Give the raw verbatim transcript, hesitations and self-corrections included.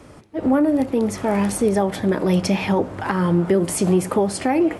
One of the things for us is ultimately to help um, build Sydney's core strength.